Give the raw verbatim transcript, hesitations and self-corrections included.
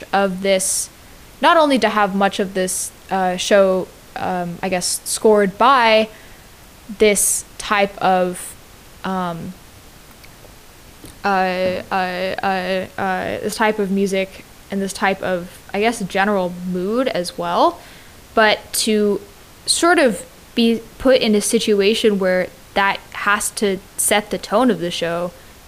of this, not only to have much of this uh, show, um, I guess, scored by this type of um, uh, uh, uh, uh, this type of music and this type of, I guess, general mood as well, but to sort of be put in a situation where that has to set the tone of the show